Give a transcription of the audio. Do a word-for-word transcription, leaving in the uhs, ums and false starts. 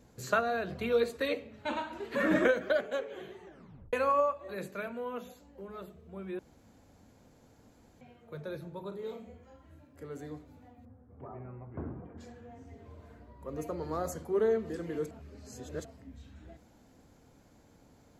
Sala del tío este. Pero les traemos unos muy videos. Cuéntales un poco, tío. ¿Qué les digo? Cuando esta mamada se cure, vienen videos.